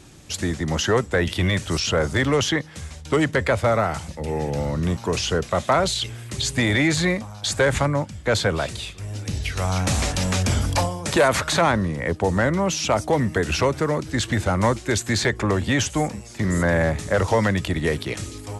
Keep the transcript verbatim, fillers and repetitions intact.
Στη δημοσιότητα η κοινή τους δήλωση, το είπε καθαρά ο Νίκος Παπάς, στηρίζει Στέφανο Κασελάκη. Και αυξάνει επομένως ακόμη περισσότερο τις πιθανότητες της εκλογής του την ε, ερχόμενη Κυριακή.